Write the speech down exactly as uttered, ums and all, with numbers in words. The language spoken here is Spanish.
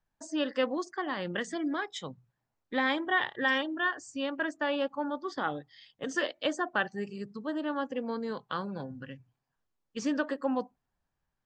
Si el que busca a la hembra es el macho. La hembra, la hembra siempre está ahí, es como tú sabes. Entonces, esa parte de que tú pedirle matrimonio a un hombre, yo siento que como